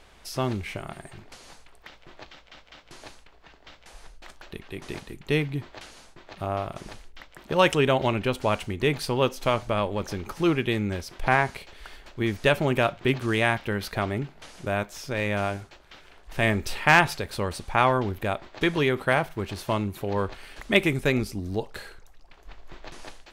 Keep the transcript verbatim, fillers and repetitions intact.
Sunshine. Dig, dig, dig, dig, dig. Uh, you likely don't want to just watch me dig, so let's talk about what's included in this pack. We've definitely got big reactors coming. That's a uh, fantastic source of power. We've got Bibliocraft, which is fun for making things look